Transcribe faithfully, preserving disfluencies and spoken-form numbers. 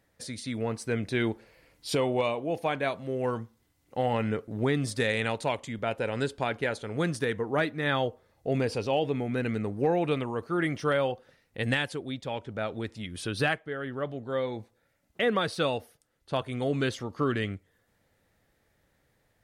S E C wants them to. So uh, we'll find out more on Wednesday, and I'll talk to you about that on this podcast on Wednesday. But right now, Ole Miss has all the momentum in the world on the recruiting trail, and that's what we talked about with you. So Zach Berry, Rebel Grove, and myself talking Ole Miss recruiting.